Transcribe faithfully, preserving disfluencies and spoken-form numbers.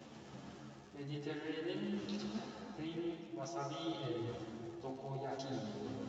Mediterranean, plain wasabi and takoyaki.